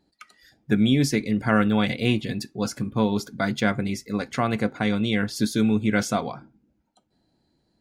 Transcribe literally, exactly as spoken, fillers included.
The music in Paranoia Agent was composed by Japanese electronica pioneer Susumu Hirasawa.